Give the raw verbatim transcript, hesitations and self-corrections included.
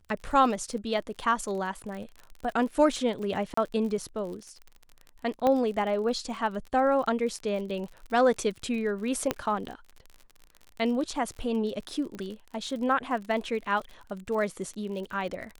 I promised to be at the castle last night, but unfortunately I felt indisposed, and only that I wish to have a thorough understanding relative to your recent conduct, and which has pained me acutely. I should not have ventured out of doors this evening either,